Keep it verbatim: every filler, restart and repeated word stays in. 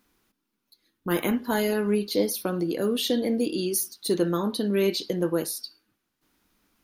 My empire reaches from the ocean in the east to the mountain ridge in the west.